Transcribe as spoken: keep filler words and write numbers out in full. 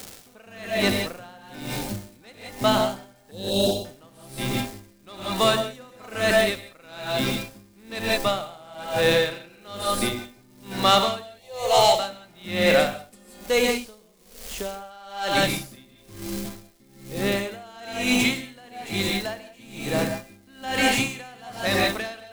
fratelli e frati, mettete nostri, non voglio fratelli e frati, né paternosti, ma voglio la bandiera dei socialisti. E la rigira, la rigira, la rigira, la rigira, la sempre